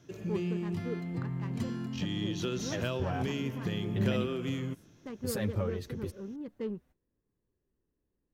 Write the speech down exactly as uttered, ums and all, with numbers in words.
Jesus help me think of you. The same ponies could be